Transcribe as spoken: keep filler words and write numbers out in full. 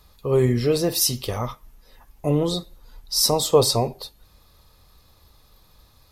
Rue Joseph Sicard, onze, cent soixante